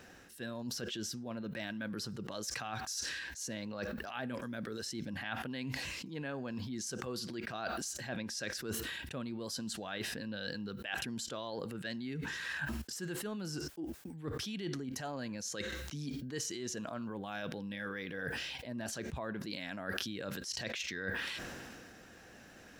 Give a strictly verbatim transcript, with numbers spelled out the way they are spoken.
film, such as one of the band members of the Buzzcocks saying like, I don't remember this even happening, you know, when he's supposedly caught having sex with Tony Wilson's wife in a, in the bathroom stall of a venue. So the film is repeatedly telling us like the, this is an unreliable narrator, and that's like part of the anarchy of its texture.